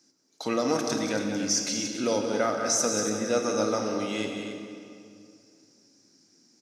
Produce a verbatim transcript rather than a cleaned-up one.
Con la morte di Kandinsky l'opera è stata ereditata dalla moglie